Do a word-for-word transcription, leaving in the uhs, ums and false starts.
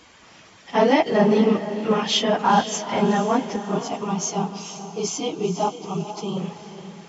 I like learning martial arts and I want to protect myself, he said without prompting.